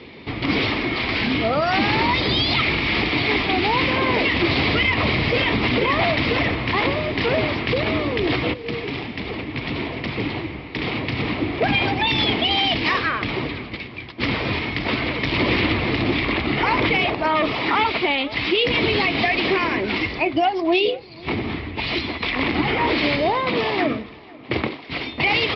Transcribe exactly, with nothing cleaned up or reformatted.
Okay, he hit me like thirty times. It's good, Luis.